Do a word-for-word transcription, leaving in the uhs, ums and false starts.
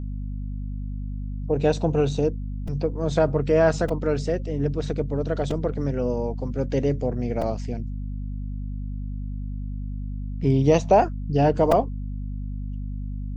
¿Por qué has comprado el set? Ento- o sea, ¿por qué has comprado el set? Y le he puesto que por otra ocasión porque me lo compró Tere por mi graduación. Y ya está, ya he acabado.